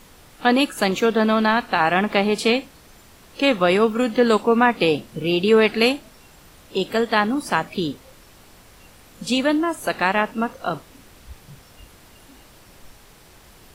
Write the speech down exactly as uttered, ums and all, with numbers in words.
અનેક સંશોધનોના તારણ કહે છે કે વયોવૃદ્ધ લોકો માટે રેડિયો એટલે એકલતાનું સાથી. જીવનમાં સકારાત્મક અભ